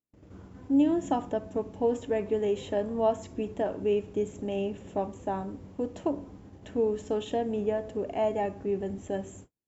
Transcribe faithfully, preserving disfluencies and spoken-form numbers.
news of the proposed regulation was greeted with dismay from some who took to social media to air their grievances